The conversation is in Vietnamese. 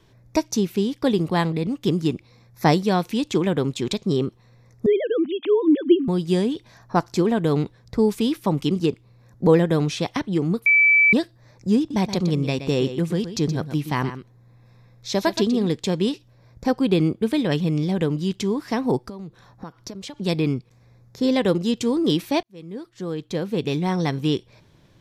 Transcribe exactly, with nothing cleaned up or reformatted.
Các chi phí có liên quan đến kiểm dịch phải do phía chủ lao động chịu trách nhiệm. Người lao động di trú nước bị môi giới hoặc chủ lao động thu phí phòng kiểm dịch, Bộ Lao động sẽ áp dụng mức nhất dưới ba trăm nghìn đại tệ đối với trường hợp vi phạm. Sở Phát triển Nhân lực cho biết, theo quy định đối với loại hình lao động di trú kháng hộ công hoặc chăm sóc gia đình, khi lao động di trú nghỉ phép về nước rồi trở về Đài Loan làm việc,